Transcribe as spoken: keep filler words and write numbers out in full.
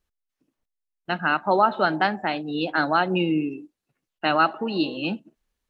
นะคะเพราะว่าส่วนด้านซ้ายนี้อ่านว่าหนูแปลว่าผู้หญิง